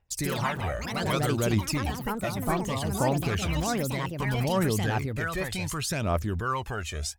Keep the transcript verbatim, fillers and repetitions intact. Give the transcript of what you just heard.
Steel hardware, weather-ready teeth, foam cushions, Memorial Day, get fifteen percent off your Burrow purchase